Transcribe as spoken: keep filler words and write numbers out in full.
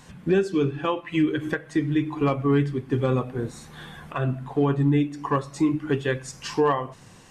This will help you effectively collaborate with developers and coordinate cross-team projects throughout